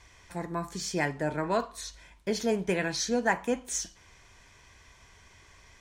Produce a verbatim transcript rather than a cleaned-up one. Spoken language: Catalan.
La forma oficial de robots és la integració d'aquests